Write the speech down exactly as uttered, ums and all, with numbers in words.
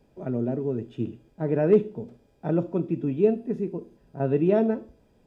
a lo largo de Chile. Agradezco a los constituyentes y Adriana